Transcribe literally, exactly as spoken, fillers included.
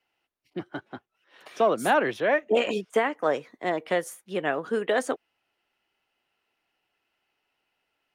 It's all that S matters, right? E exactly, uh, 'cause, you know, who doesn't